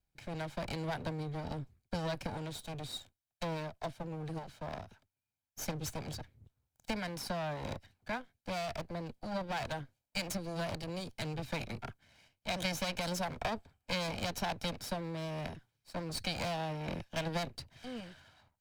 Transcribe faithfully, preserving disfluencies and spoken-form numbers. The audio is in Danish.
kvinder fra indvandrermiljøet bedre kan understøttes øh, og få mulighed for selvbestemmelse. Det man så øh, gør, det er, at man udarbejder indtil videre af de ni anbefalinger. Jeg læser ikke alle sammen op. Øh, jeg tager den, som, øh, som måske er øh, relevant. Mm.